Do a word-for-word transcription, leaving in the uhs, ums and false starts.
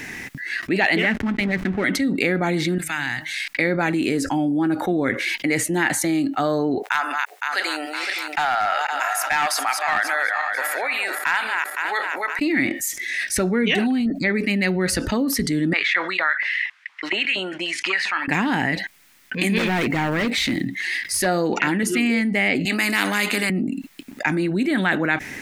We got, and yeah. that's one thing that's important too. Everybody's unified. Everybody is on one accord, and it's not saying, "Oh, I'm, I'm putting uh, my spouse or my partner before you." I'm, we're, we're parents, so we're yeah. doing everything that we're supposed to do to make sure we are leading these gifts from God mm-hmm. in the right direction. So I understand that you may not like it, and I mean, we didn't like what our